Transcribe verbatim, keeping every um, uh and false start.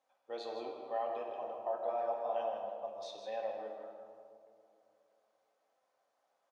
resolute grounded on Argyle Island on the Savannah River.